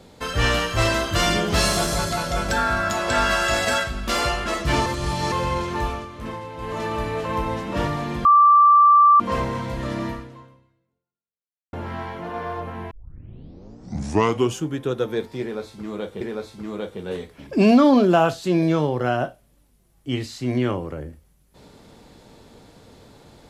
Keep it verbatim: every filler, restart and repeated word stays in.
Vado subito ad avvertire la signora che, la signora che lei è qui. Non la signora, il signore.